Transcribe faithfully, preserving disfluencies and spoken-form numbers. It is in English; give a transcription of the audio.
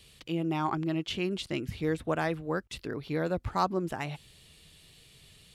And now I'm going to change things. Here's what I've worked through. Here are the problems I have.